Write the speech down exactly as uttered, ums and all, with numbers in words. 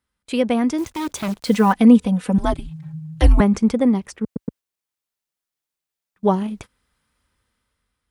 She abandoned the attempt to draw anything from Letty and went into the next room. Wide.